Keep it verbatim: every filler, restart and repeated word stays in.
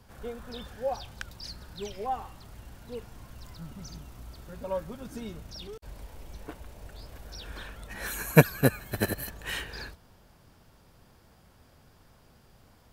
English what? You what? Good. Praise the Lord. Good to see you.